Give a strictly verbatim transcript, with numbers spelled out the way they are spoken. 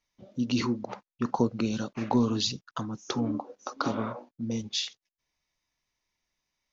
y'igihugu yo kongera ubworozi amatungo akaba menshi